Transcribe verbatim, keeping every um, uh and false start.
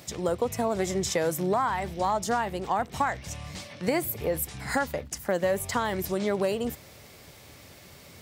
Local television shows live while driving are parked. This is perfect for those times when you're waiting